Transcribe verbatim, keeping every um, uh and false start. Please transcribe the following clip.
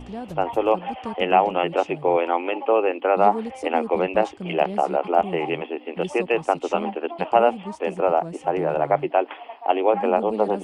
Tan solo en la uno hay tráfico en aumento de entrada en Alcobendas y Las Tablas. La C I M seiscientos siete están totalmente despejadas de entrada y salida de la capital, al igual que las rutas de